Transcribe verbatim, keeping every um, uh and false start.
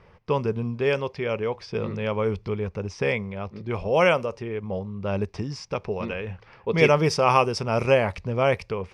Det, det noterade jag också mm. när jag var ute och letade säng, att mm. du har ända till måndag eller tisdag på mm. dig. Och medan vissa hade sån här räkneverk då